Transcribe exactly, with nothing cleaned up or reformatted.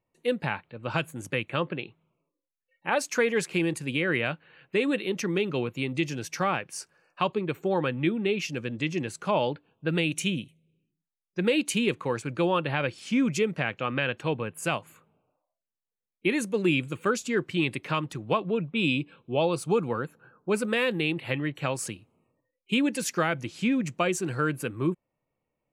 impact of the Hudson's Bay Company. As traders came into the area, they would intermingle with the indigenous tribes, helping to form a new nation of indigenous called the Métis. The Métis, of course, would go on to have a huge impact on Manitoba itself. It is believed the first European to come to what would be Wallace Woodworth was a man named Henry Kelsey. He would describe the huge bison herds that moved